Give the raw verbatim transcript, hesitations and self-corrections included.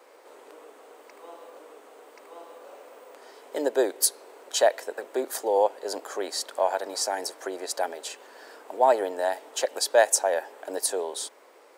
In the boot, check that the boot floor isn't creased or had any signs of previous damage. And while you're in there, check the spare tyre and the tools.